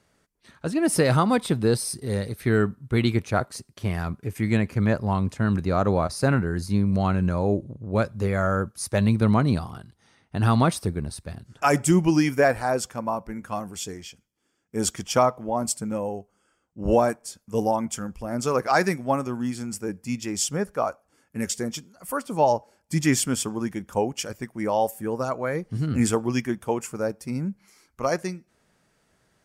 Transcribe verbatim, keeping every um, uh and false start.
I was going to say, how much of this, uh, if you're Brady Tkachuk's camp, if you're going to commit long-term to the Ottawa Senators, you want to know what they are spending their money on and how much they're going to spend. I do believe that has come up in conversation, is Tkachuk wants to know what the long-term plans are. Like, I think one of the reasons that D J Smith got an extension, first of all, D J Smith's a really good coach. I think we all feel that way. Mm-hmm. And he's a really good coach for that team. But I think